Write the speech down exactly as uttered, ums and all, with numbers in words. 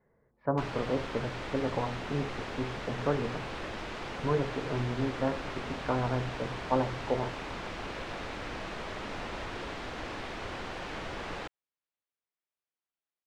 samas tuleb ettevõtte sellekohast kinnitust siiski kontrollida, sest mõõdetud on ju neid väärtusi pika aja vältel vales kohas.